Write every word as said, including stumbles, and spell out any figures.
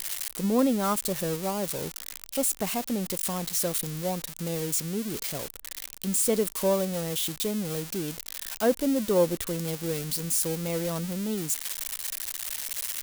The morning after her arrival, Hesper, happening to find herself in want of Mary's immediate help, instead of calling her as she generally did, opened the door between their rooms and saw Mary on her knees,